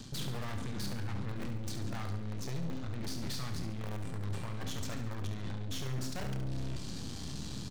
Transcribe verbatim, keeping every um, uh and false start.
That's what I think is going to happen in two thousand eighteen. I think it's an exciting year for financial technology and insurance tech.